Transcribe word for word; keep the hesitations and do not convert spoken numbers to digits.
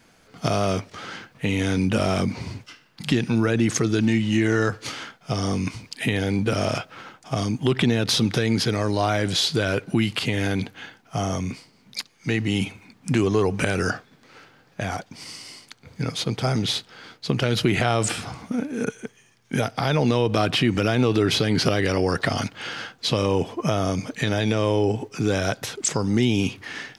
uh, and uh, getting ready for the new year, um, and uh, um, looking at some things in our lives that we can um, maybe do a little better at. You know, sometimes sometimes we have, uh, I don't know about you, but I know there's things that I got to work on. So, um, and I know that for me,